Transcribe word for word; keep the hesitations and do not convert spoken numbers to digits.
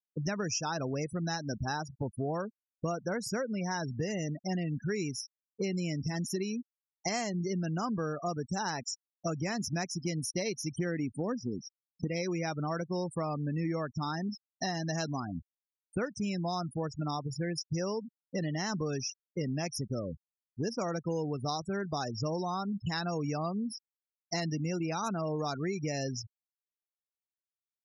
I've never shied away from that in the past before, but there certainly has been an increase in the intensity and in the number of attacks against Mexican state security forces. Today we have an article from the New York Times, and the headline, thirteen law enforcement officers killed in an ambush in Mexico. This article was authored by Zolan Cano Youngs and Emiliano Rodriguez.